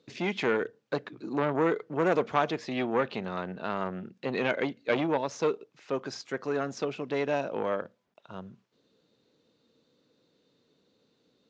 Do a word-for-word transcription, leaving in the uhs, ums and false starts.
Future, like, Lauren, where, what other projects are you working on? Um, and, and are, y- are you also focused strictly on social data or, um,